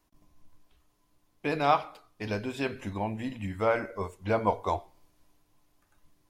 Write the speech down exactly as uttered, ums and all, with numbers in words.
Pennhart est la deuxième plus grande ville du Vale of Glamorgan.